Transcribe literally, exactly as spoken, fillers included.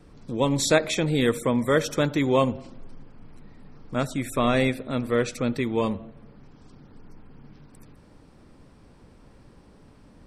one section here from verse twenty-one. Matthew five and verse twenty-one.